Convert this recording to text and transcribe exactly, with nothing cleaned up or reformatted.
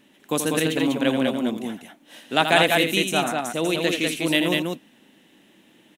că o să trecem împreună puntea, la care fetița se uită și spune, nu,